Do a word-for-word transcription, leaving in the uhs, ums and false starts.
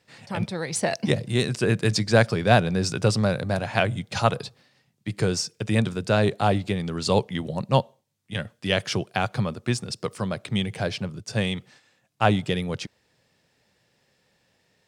Time and, to reset. Yeah, yeah, it's it's exactly that. And there's, it doesn't matter, matter how you cut it, because at the end of the day, are you getting the result you want? Not, you know, the actual outcome of the business, but from a communication of the team, are you getting what you